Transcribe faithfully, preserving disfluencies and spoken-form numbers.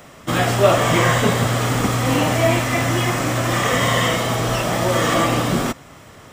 Next level here.